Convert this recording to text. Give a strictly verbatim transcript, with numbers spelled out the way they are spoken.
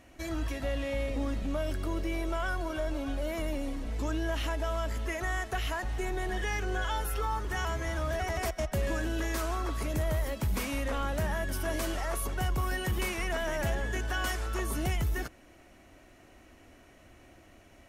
كده ليه ودماغكوا دي معمولة من ايه؟ كل حاجة واخدنا تحدي من غيرنا اصلا تعملوا ايه؟ كل يوم خناقة كبيرة على اتفه الاسباب والغيرة، بجد تعبت زهقت.